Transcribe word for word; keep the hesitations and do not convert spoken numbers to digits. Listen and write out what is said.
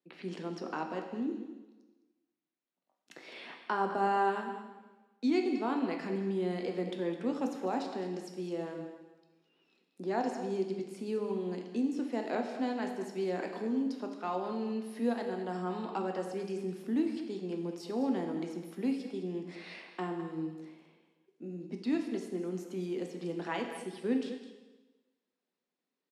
viel daran zu arbeiten. Aber irgendwann kann ich mir eventuell durchaus vorstellen, dass wir, ja, dass wir die Beziehung insofern öffnen, als dass wir ein Grundvertrauen füreinander haben, aber dass wir diesen flüchtigen Emotionen und diesen flüchtigen ähm, Bedürfnissen in uns, die, also die einen Reiz sich wünschen,